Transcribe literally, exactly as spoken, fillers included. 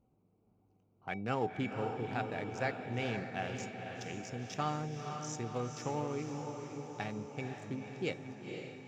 I know people who have the exact name as Jason Chan, Silver Choi, and Heng Sui Kiat.